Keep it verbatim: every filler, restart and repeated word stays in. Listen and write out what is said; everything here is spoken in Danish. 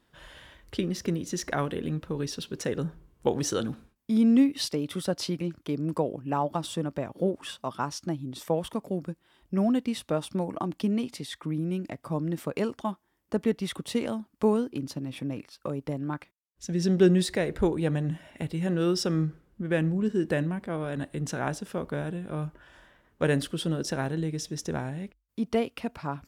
klinisk genetisk afdeling på Rigshospitalet, hvor vi sidder nu. I en ny statusartikel gennemgår Laura Sønderberg Roos og resten af hendes forskergruppe nogle af de spørgsmål om genetisk screening af kommende forældre, der bliver diskuteret både internationalt og i Danmark. Så vi er simpelthen blevet nysgerrige på, jamen, er det her noget, som vil være en mulighed i Danmark, og en interesse for at gøre det, og hvordan skulle sådan noget tilrettelægges, hvis det var, ikke? I dag kan par